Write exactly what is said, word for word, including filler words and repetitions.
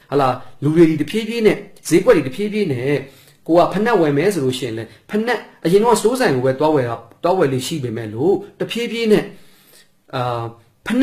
hala luri the P V net, Ziquari the P V net, go up and now where resolution, Panet, as you know, so where Daway up, Daway sheep melo, the P V net, uh,